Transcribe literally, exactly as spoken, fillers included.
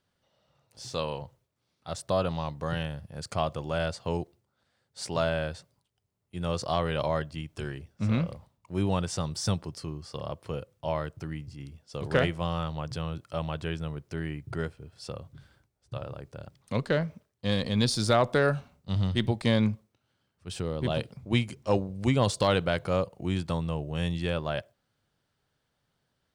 So I started my brand. It's called The Last Hope slash, you know, it's already R G three. Mm-hmm. So we wanted something simple too. So I put R three G. So okay. Rayvon, my Jones, uh, my jersey number three, Griffith. So started like that. Okay. And, and this is out there? Mm-hmm. People can... For sure. People, like, we uh, we going to start it back up. We just don't know when yet. Like,